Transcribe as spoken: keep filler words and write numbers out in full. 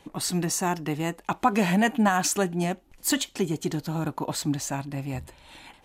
osmdesát devět a pak hned následně, co četli děti do toho roku osmdesát devět?